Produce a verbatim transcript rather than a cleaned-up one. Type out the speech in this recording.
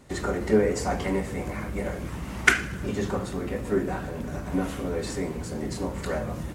Just got to do it. It's like anything, you know. You just got to sort of get through that, and, and that's one of those things, and it's not forever.